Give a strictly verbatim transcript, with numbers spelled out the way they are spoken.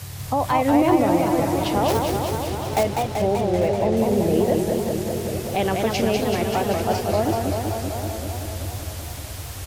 Oh, I remember as a child, at home we were only ladies, and unfortunately my father passed on.